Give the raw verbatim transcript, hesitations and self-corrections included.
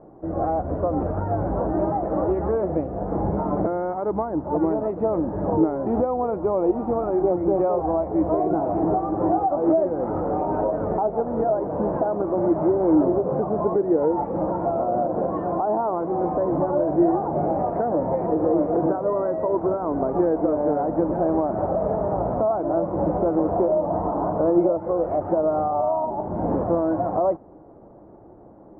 Uh, son, do you agree with me? Uh, I don't mind. Have you got any children? No. You don't want a daughter. You see one of these little girls like these things. No. How are you doing? How come you got like two cameras on with you? This, this is the video. Uh, I have. I think the same camera as you. Camera? Is, it, is that the one that folds around? Like, yeah, it does. Yeah, yeah. I do the same one. It's alright, man. It's just general shit. And then you got a photo S L R. That's right. I like